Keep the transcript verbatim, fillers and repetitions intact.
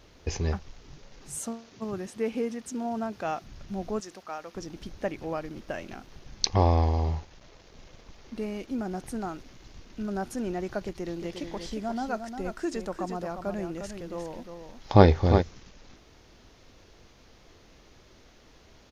ですね。あ、そうです。で、平日もなんかもうごじとかろくじにぴったり終わるみたいな。あで、今夏なん、もう夏になりかけてるんで結構日が長くてくじとかまで明るいんですけど、あ、はいはい。